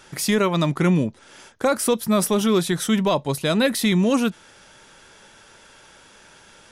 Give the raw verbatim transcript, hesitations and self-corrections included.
в аннексированном Крыму. Как, собственно, сложилась их судьба после аннексии, может